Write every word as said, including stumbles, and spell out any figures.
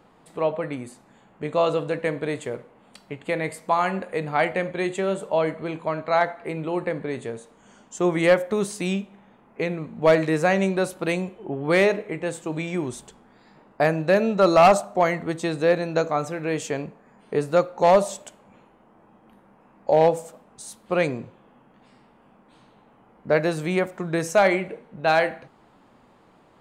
properties because of the temperature. It can expand in high temperatures or it will contract in low temperatures. So we have to see in while designing the spring where it is to be used. And then the last point which is there in the consideration is the cost of spring. That is, we have to decide that